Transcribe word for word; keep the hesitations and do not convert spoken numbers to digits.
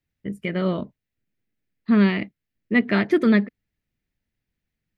ですけど、はい。なんか、ちょっとなんか、